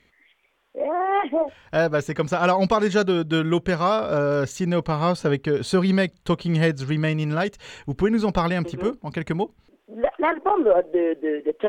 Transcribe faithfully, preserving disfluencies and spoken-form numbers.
Eh ben, c'est comme ça. Alors, on parlait déjà de, de l'opéra, euh, Sydney Opera House, avec euh, ce remake Talking Heads Remain in Light. Vous pouvez nous en parler un petit mm-hmm. peu, en quelques mots? L'album de, de, de